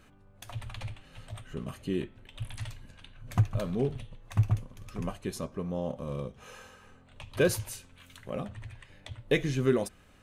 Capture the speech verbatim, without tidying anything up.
Je vais marquer un mot. Je vais marquer simplement euh, test. Voilà. Et que je vais lancer.